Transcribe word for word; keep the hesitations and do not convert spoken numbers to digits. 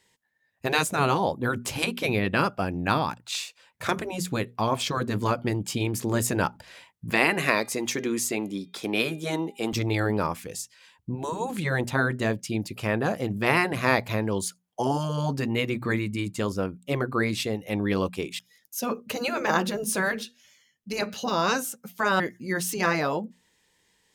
And that's not all. They're taking it up a notch. Companies with offshore development teams, listen up. Van Hack's introducing the Canadian Engineering Office. Move your entire dev team to Canada, and Van Hack handles all the nitty-gritty details of immigration and relocation. So can you imagine, Serge, the applause from your C I O